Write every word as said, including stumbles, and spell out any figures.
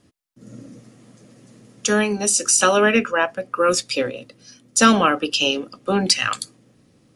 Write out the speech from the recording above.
During this accelerated rapid growth period, Delmar became a boomtown.